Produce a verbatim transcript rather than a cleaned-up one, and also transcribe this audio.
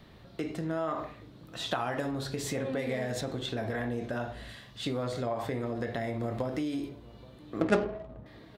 इतना स्टारडम उसके सिर पे गया ऐसा कुछ लग रहा नहीं था. She was laughing all the time और बहुत ही मतलब